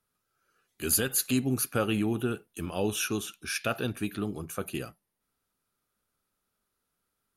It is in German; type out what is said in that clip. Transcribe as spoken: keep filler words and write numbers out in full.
Gesetzgebungsperiode im Ausschuss Stadtentwicklung und Verkehr.